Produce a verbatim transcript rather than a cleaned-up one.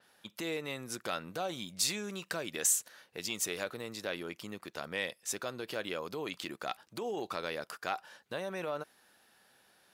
未定年図鑑だいじゅうにかいです。人生ひゃくねん時代を生き抜くためセカンドキャリアをどう生きるか、どう輝くか悩めるあなた